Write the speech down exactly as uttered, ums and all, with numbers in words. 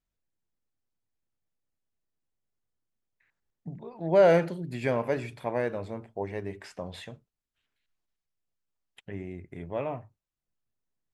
Ouais, un truc du genre. En fait, je travaille dans un projet d'extension. Et, et voilà.